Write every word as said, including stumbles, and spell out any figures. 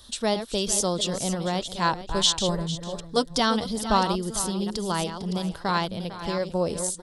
Red-faced soldier in a red cap pushed toward him, looked down at his body with seeming delight, and then cried in a clear voice,